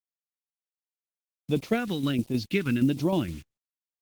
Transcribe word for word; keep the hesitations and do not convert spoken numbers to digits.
The travel length is given in the drawing.